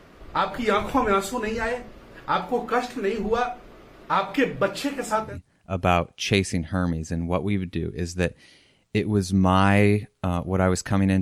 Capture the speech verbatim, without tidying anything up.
आपकी आंखों में आंसू नहीं आए, आपको कष्ट नहीं हुआ, आपके बच्चे के साथ. About chasing Hermes and what we would do is that it was my uh, what I was coming in